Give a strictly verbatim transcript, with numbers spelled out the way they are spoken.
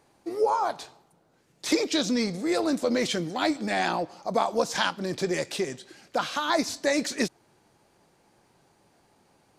What? Teachers need real information right now about what's happening to their kids. The high stakes is